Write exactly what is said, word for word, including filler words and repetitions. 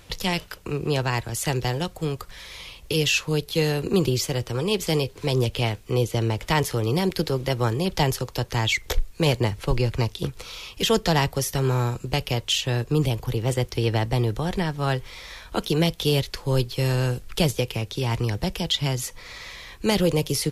Mi a várral szemben lakunk, és hogy mindig is szeretem a népzenét, menjek el, nézzem meg. Táncolni nem tudok, de van néptáncoktatás, miért ne, fogjak neki. És ott találkoztam a Bekecs mindenkori vezetőjével, Benő Barnával, aki megkért, hogy kezdjek el kijárni a Bekecshez, mert hogy neki